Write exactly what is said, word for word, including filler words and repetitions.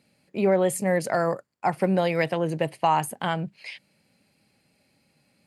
your listeners are are familiar with Elizabeth Foss. Um,